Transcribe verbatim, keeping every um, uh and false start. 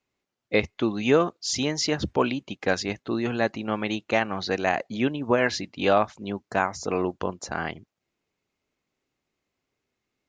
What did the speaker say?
Estudió Ciencias Políticas y Estudios Latinoamericanos en la University of Newcastle upon Tyne.